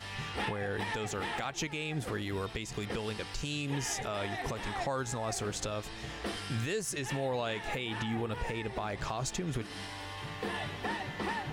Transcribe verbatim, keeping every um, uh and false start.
where those are gacha games where you are basically building up teams, uh, you're collecting cards and all that sort of stuff. This is more like, hey, do you want to pay to buy costumes? Which